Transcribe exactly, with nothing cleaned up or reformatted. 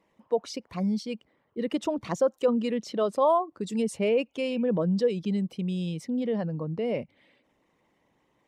복식, 단식 이렇게 총 다섯 경기를 치러서 그중에 세 게임을 먼저 이기는 팀이 승리를 하는 건데